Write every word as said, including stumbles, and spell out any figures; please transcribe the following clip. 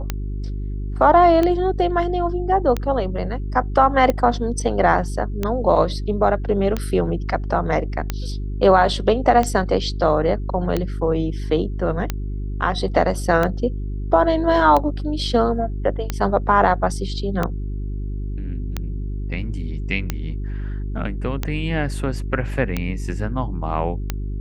Fora eles, não tem mais nenhum Vingador que eu lembre, né? Capitão América eu acho muito sem graça, não gosto. Embora o primeiro filme de Capitão América, eu acho bem interessante a história, como ele foi feito, né? Acho interessante. Porém, não é algo que me chama muita atenção pra parar pra assistir, não. Hum, entendi, entendi. Não, então tem as suas preferências, é normal.